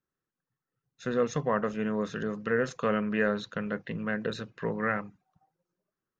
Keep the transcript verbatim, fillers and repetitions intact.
She is also part of University of British Columbia's Conducting Mentorship Program.